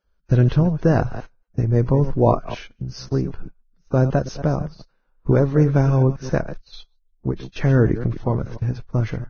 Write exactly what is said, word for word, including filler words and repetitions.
that until death they may both watch and sleep beside that spouse who every vow accepts, which charity conformeth to his pleasure.